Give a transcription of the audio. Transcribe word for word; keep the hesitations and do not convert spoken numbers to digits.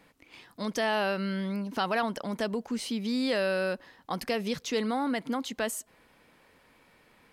On t'a, enfin euh, voilà, on, on t'a beaucoup suivi, euh, en tout cas virtuellement. Maintenant, tu passes